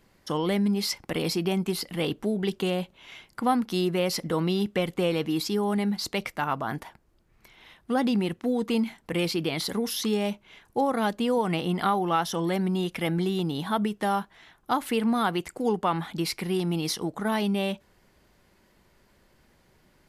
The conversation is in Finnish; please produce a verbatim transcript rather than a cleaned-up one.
Solemnis presidentis rei publicae, quam kives domi per televisionem spectabant. Vladimir Putin, presidens Russiae, oratione in aula solemni Kremlini habita, affirmavit culpam discriminis Ukrainae,